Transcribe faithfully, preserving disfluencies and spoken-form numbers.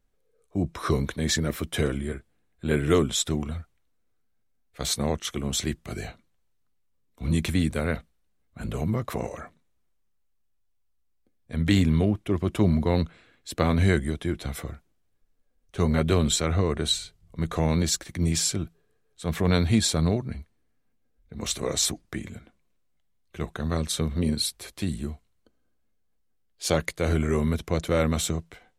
hopsjunkna i sina fåtöljer eller rullstolar. Fast snart skulle hon slippa det. Hon gick vidare, men de var kvar. En bilmotor på tomgång spann högljutt utanför. Tunga dunsar hördes och mekaniskt gnissel som från en hissanordning. Det måste vara sopbilen. Klockan var alltså minst tio. Sakta höll rummet på att värmas upp.